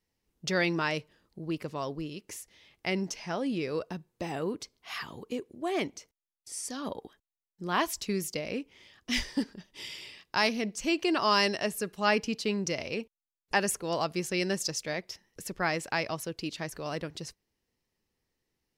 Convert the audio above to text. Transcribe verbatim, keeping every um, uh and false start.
during my week of all weeks and tell you about how it went. So, last Tuesday, I had taken on a supply teaching day at a school, obviously in this district. Surprise, I also teach high school. I don't just